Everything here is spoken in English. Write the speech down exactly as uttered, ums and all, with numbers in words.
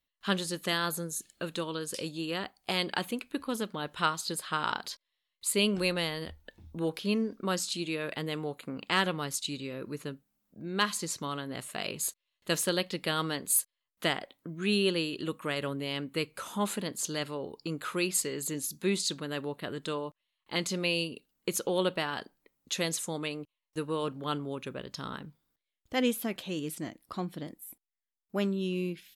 hundreds of thousands of dollars a year. And I think because of my pastor's heart, seeing women walk in my studio and then walking out of my studio with a massive smile on their face, they've selected garments that really look great on them. Their confidence level increases, is boosted when they walk out the door. And to me, it's all about transforming the world one wardrobe at a time. That is so key, isn't it? Confidence. When you